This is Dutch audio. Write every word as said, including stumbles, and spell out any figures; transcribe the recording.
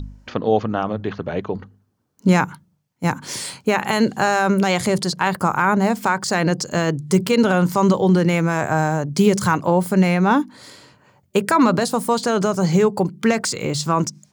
van overname dichterbij komt. Ja. Ja, ja en um, nou, je geeft dus eigenlijk al aan, hè, vaak zijn het uh, de kinderen van de ondernemer uh, die het gaan overnemen. Ik kan me best wel voorstellen dat het heel complex is, want